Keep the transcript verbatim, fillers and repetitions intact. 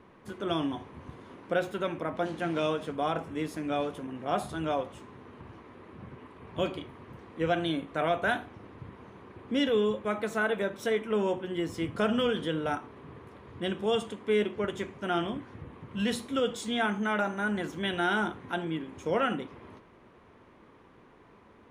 పరిస్థితిలో ఉన్నాం. ప్రస్తుతం ప్రపంచం కావచ్చు, భారతదేశం కావచ్చు, మన రాష్ట్రం కావచ్చు. ఓకే, ఇవన్నీ తర్వాత మీరు ఒక్కసారి వెబ్సైట్లో ఓపెన్ చేసి కర్నూలు జిల్లా, నేను పోస్ట్ పేరు కూడా చెప్తున్నాను, లిస్టులు వచ్చినాయి అంటున్నాడు అన్న, నిజమేనా అని మీరు చూడండి.